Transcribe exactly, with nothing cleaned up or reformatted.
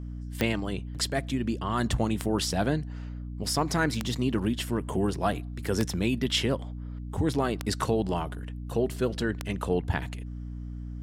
family expect you to be on twenty-four seven, well, sometimes you just need to reach for a Coors Light because it's made to chill. Coors Light is cold lagered, cold filtered, and cold packaged.